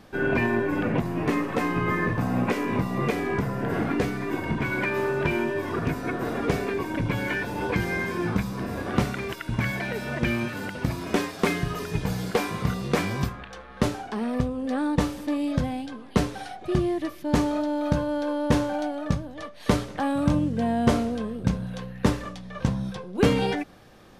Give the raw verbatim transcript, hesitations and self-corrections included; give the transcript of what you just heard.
Oh no, we've